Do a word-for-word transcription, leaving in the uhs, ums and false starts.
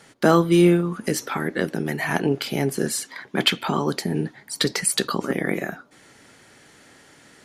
Bellevue is part of the Manhattan, Kansas Metropolitan Statistical Area.